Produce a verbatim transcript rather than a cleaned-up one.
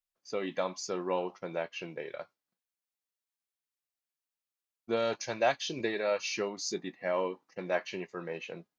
So it dumps the raw transaction data. The transaction data shows the detailed transaction information.